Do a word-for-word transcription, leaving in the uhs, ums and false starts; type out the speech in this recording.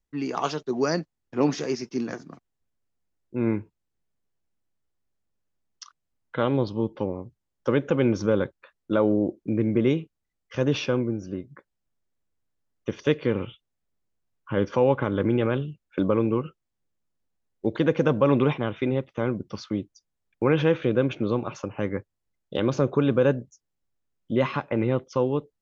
لي عشرة اجوان ما لهمش اي ستين لازمه. امم كلام مظبوط طبعا. طب انت بالنسبة لك لو ديمبلي خد الشامبيونز ليج تفتكر هيتفوق على لامين يامال في البالون دور؟ وكده كده البالون دور احنا عارفين ان هي بتتعمل بالتصويت، وانا شايف ان ده مش نظام احسن حاجة. يعني مثلا كل بلد ليها حق ان هي تصوت